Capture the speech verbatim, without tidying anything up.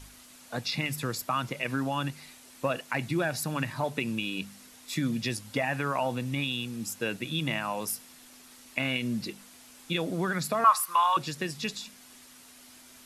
a chance to respond to everyone, but I do have someone helping me to just gather all the names, the the emails, and you know, we're gonna start off small, just as just